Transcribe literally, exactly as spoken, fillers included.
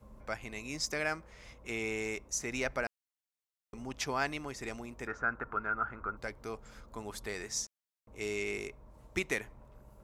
página en Instagram. Eh, sería para mucho ánimo y sería muy interesante ponernos en contacto con ustedes. Eh, Peter,